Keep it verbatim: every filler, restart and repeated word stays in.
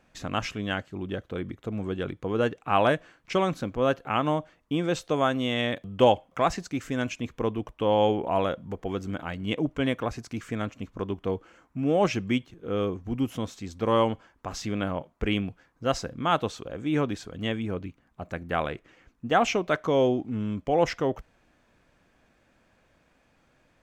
sa našli nejakí ľudia, ktorí by k tomu vedeli povedať, ale čo len chcem povedať, áno, investovanie do klasických finančných produktov, alebo povedzme aj neúplne klasických finančných produktov, môže byť v budúcnosti zdrojom pasívneho príjmu. Zase má to svoje výhody, svoje nevýhody a tak ďalej. Ďalšou takou hm, položkou,